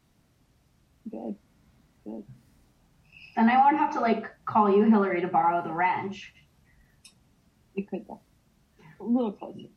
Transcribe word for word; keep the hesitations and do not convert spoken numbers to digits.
Good. Good. Then I won't have to, like, call you, Hillary, to borrow the wrench. You could, though. A little closer.